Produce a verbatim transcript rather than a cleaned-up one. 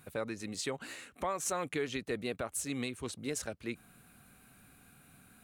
à faire des émissions pensant que j'étais bien parti, mais il faut bien se rappeler